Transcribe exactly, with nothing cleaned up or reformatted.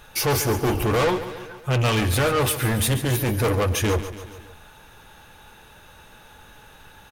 sociocultural analitzant els principis d'intervenció.